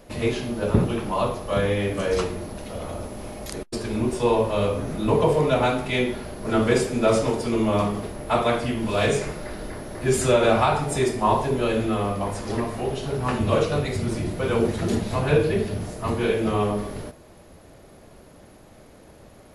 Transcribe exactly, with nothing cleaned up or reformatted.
Der Android-Markt bei, bei äh, dem Nutzer äh, locker von der Hand gehen und am besten das noch zu einem äh, attraktiven Preis, ist äh, der H T C Smart, den wir in äh, Barcelona vorgestellt haben, in Deutschland exklusiv bei der O zwei erhältlich. Haben wir in äh,